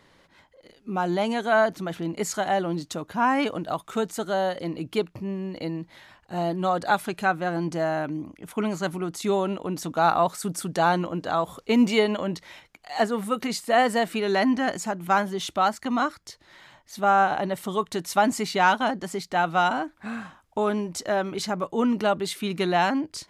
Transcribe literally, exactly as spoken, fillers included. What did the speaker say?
mal längere, zum Beispiel in Israel und die Türkei und auch kürzere in Ägypten, in äh, Nordafrika während der Frühlingsrevolution und sogar auch Südsudan und auch Indien und also wirklich sehr, sehr viele Länder. Es hat wahnsinnig Spaß gemacht. Es war eine verrückte zwanzig Jahre, dass ich da war und ähm, ich habe unglaublich viel gelernt.